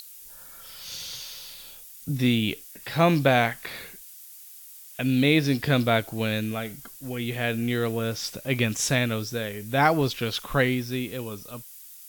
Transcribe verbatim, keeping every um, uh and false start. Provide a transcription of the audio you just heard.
the comeback, amazing comeback win, like what you had in your list against San Jose. That was just crazy. It was a